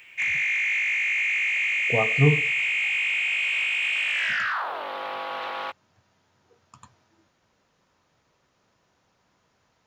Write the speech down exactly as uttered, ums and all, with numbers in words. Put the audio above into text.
quatro,